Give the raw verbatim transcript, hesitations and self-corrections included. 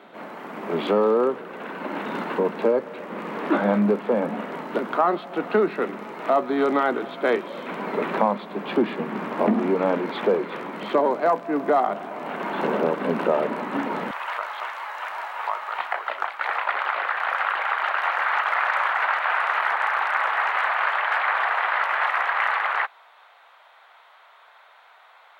preserve, protect, and defend the Constitution of the United States. The Constitution of the United States. So help you God. So help me God.